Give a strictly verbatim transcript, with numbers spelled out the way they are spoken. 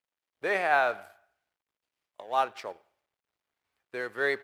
they have a lot of trouble. They're very